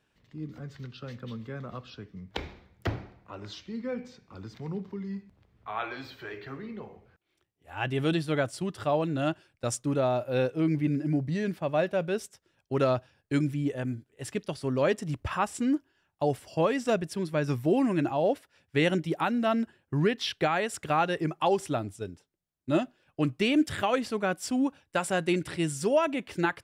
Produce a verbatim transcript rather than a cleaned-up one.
Jeden einzelnen Schein kann man gerne abchecken. Alles Spielgeld, alles Monopoly, alles Fakerino. Ja, dir würde ich sogar zutrauen, ne, dass du da äh, irgendwie ein Immobilienverwalter bist oder irgendwie, ähm, es gibt doch so Leute, die passen auf Häuser bzw. Wohnungen auf, während die anderen Rich Guys gerade im Ausland sind. Ne? Und dem traue ich sogar zu, dass er den Tresor geknackt